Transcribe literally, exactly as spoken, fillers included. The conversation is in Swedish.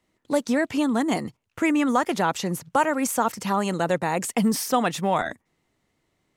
Like European linen, premium luggage options, buttery soft Italian leather bags, and so much more.